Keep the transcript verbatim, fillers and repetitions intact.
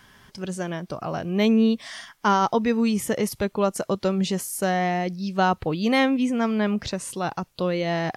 Tvrzené to ale není a objevují se i spekulace o tom, že se dívá po jiném významném křesle a to je